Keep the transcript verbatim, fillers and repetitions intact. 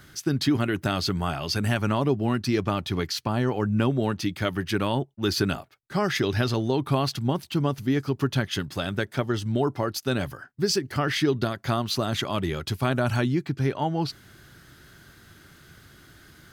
Less than two hundred thousand miles and have an auto warranty about to expire or no warranty coverage at all? Listen up. CarShield has a low-cost month-to-month vehicle protection plan that covers more parts than ever. Visit carshield.com slash audio to find out how you could pay almost